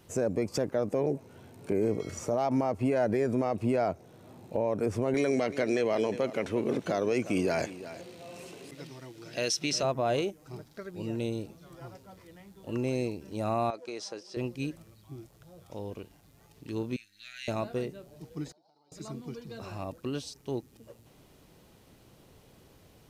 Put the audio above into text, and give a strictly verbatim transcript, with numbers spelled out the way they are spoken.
से अपेक्षा करता हूँ कि शराब माफिया, रेत माफिया और स्मगलिंग करने वालों पर कठोर कार्रवाई की जाए। एसपी साहब आए, उनने उनने यहाँ आके सत्संग की और जो भी हुआ यहाँ पे पुलिस से संतुष्ट। हाँ, पुलिस तो